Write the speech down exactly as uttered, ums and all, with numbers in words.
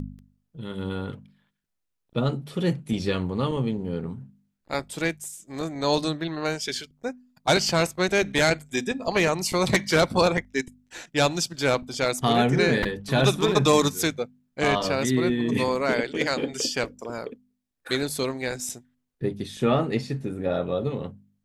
Ee, Ben Tourette diyeceğim buna ama bilmiyorum. Ha, Tourette ne ne olduğunu bilmemen şaşırttı. Ayrıca Charles Bonnet evet bir yerde dedin ama yanlış olarak cevap olarak dedin. Yanlış bir cevaptı Charles Bonnet. Harbi Yine mi? bu Charles da, bunun da Bonnet miydi? doğrusuydu. Evet Charles Bonnet bunu Abi. doğru ayarladı. Yanlış yaptın abi. Benim sorum gelsin. Peki şu an eşitiz galiba değil mi?